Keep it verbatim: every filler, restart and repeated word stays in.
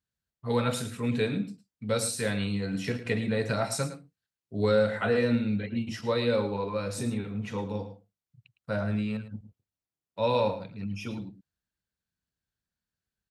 هو نفس الفرونت اند، بس يعني الشركه دي لقيتها احسن، وحاليا بقيت شويه وبقى سينيور ان شاء الله. فيعني اه يعني شغل.